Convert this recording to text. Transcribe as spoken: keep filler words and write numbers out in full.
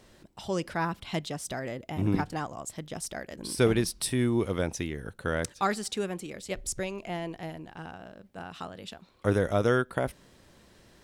Holy Craft had just started, and mm-hmm. Craft and Outlaws had just started. And, so it is two events a year, correct? Ours is two events a year. So yep, spring and and uh, the holiday show. Are there other craft